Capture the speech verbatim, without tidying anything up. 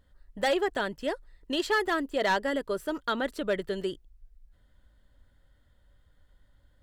దైవతాంత్య, నిషాదాంత్య రాగాల కోసం అమర్చబడుతుంది.